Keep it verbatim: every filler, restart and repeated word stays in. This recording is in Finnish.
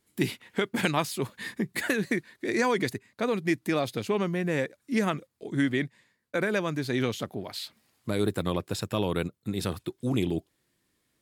Matti höpönassu. Ja oikeasti, katso nyt niitä tilastoja. Suomi menee ihan hyvin relevantissa isossa kuvassa. Mä yritän olla tässä talouden niin sanottu unilukko.